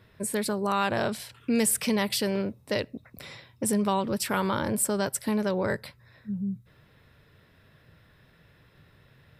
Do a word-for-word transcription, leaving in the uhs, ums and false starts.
There's a lot of misconnection that is involved with trauma, and so that's kind of the work. Mm-hmm.